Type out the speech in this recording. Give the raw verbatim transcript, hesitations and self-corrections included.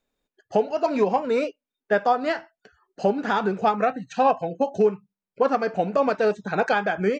ผมก็ต้องอยู่ห้องนี้แต่ตอนเนี้ยผมถามถึงความรับผิดชอบของพวกคุณว่าทำไมผมต้องมาเจอสถานการณ์แบบนี้